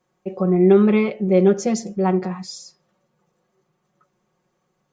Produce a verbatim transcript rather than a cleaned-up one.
con el nombre de Noches Blancas.